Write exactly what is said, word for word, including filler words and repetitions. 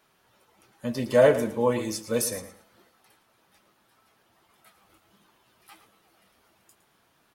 And he gave the boy his blessing.